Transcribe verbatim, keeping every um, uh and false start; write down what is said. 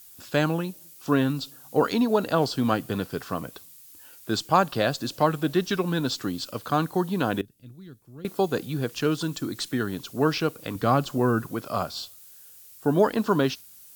family, friends, or anyone else who might benefit from it. This podcast is part of the digital ministries of Concord United, and we are grateful that you have chosen to experience worship and God's Word with us. For more information,